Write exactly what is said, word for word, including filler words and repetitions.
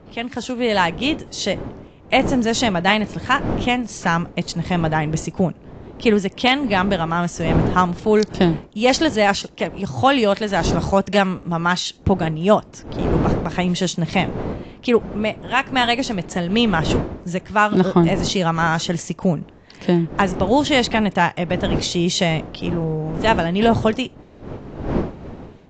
כן חשוב לי להגיד שעצם זה שהם עדיין אצלך, כן שם את שניכם עדיין בסיכון. כאילו זה כן גם ברמה מסוימת harmful. כן. יש לזה, יכול להיות לזה השלכות גם ממש פוגעניות, כאילו בחיים של שניכם. כאילו, רק מהרגע שמצלמים משהו, זה כבר נכון. איזושהי רמה של סיכון. כן. אז ברור שיש כאן את ההיבט הרגשי שכאילו, זה, אבל אני לא יכולתי,